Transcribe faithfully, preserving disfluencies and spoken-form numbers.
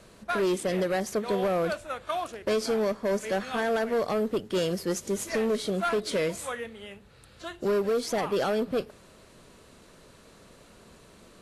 Greece and the rest of the world, Beijing will host the high-level Olympic Games with distinguishing features. We wish that the Olympic